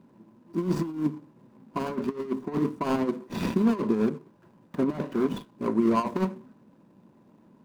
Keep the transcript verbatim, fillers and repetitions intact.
easy R J forty-five shielded connectors that we offer.